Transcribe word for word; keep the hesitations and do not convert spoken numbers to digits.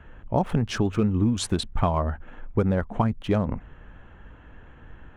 Often children lose this power when they're quite young.